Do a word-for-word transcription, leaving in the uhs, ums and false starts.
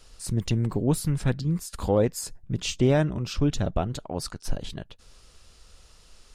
mit dem Großen Verdienstkreuz mit Stern und Schulterband ausgezeichnet.